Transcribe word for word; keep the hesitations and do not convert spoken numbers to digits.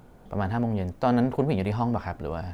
ประมาณห้าโมงเย็นตอนนั้นคุณผู้หญิงอยู่ที่ห้องป่ะครับหรือว่า